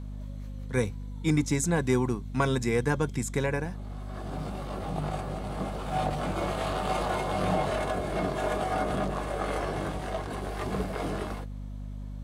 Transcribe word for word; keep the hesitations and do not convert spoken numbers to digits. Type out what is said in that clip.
రే, ఇన్ని చేసిన ఆ దేవుడు మనల్ని జయదాబాకి తీసుకెళ్లాడారా?